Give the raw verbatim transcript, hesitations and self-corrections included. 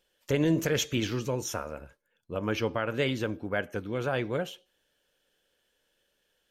Tenen tres pisos d'alçada, la major part d'ells amb coberta a dues aigües.